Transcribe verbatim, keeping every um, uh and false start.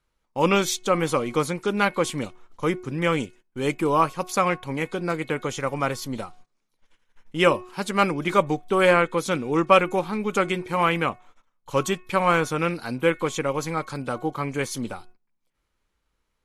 어느 시점에서 이것은 끝날 것이며 거의 분명히 외교와 협상을 통해 끝나게 될 것이라고 말했습니다. 이어 하지만 우리가 묵도해야 할 것은 올바르고 항구적인 평화이며 거짓 평화여서는 안 될 것이라고 생각한다고 강조했습니다.